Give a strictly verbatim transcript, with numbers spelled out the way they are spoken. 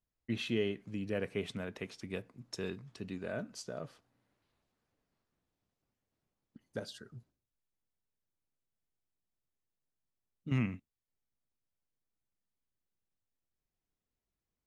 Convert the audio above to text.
appreciate the dedication that it takes to get to to do that stuff. That's true. Mhm.